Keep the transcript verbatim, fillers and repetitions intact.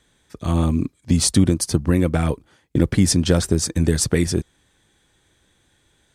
um, these students to bring about, you know, peace and justice in their spaces.